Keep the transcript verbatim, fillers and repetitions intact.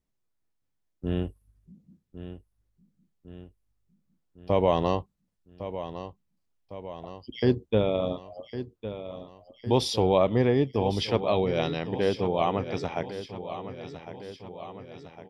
مم. مم. مم. طبعا اه. طبعا اه. طبعا اه. في الحته طبعا اه. في الحته بص، هو امير عيد هو مش راب قوي، يعني امير عيد هو عمل كذا حاجه. هو عمل كذا حاجه. هو عمل كذا حاجه.